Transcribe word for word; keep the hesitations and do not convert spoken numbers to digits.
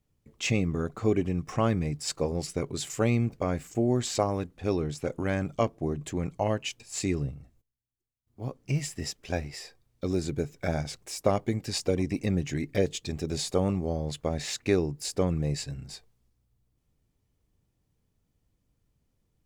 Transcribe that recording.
chamber coated in primate skulls that was framed by four solid pillars that ran upward to an arched ceiling. "What is this place?" Elizabeth asked, stopping to study the imagery etched into the stone walls by skilled stonemasons.